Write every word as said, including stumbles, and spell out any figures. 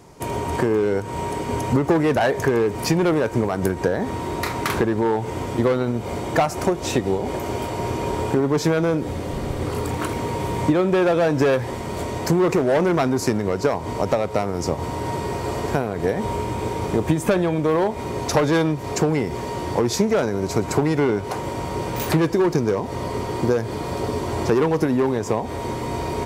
그 물고기의 날, 그 지느러미 같은 거 만들 때. 그리고 이거는 가스토치고, 여기 보시면은 이런 데다가 이제 둥그렇게 원을 만들 수 있는 거죠. 왔다 갔다 하면서 편안하게. 이거 비슷한 용도로 젖은 종이. 어, 신기하네. 근데 저 종이를 굉장히 뜨거울 텐데요. 근데 자, 이런 것들을 이용해서